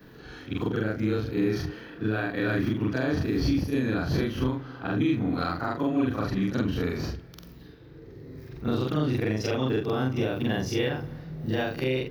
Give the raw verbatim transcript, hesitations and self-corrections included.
y cooperativas es la, las dificultades que existen en el acceso al mismo. Acá, ¿cómo le facilitan ustedes? Nosotros nos diferenciamos de toda entidad financiera, ya que